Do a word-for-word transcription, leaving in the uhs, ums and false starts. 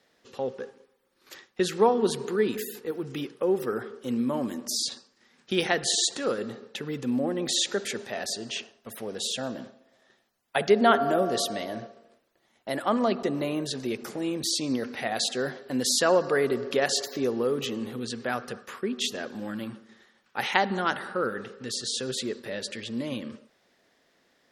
pulpit. His role was brief. It would be over in moments. He had stood to read the morning scripture passage before the sermon. I did not know this man, and unlike the names of the acclaimed senior pastor and the celebrated guest theologian who was about to preach that morning, I had not heard this associate pastor's name.